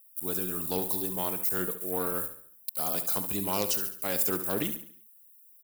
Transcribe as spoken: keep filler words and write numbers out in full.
whether they're locally monitored or uh, like company monitored by a third party.